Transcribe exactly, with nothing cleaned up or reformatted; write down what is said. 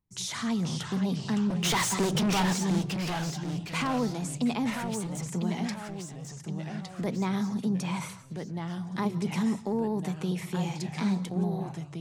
child when they unjustly condemned me, powerless in every sense of the word. But now in death, I've become all that they feared and more.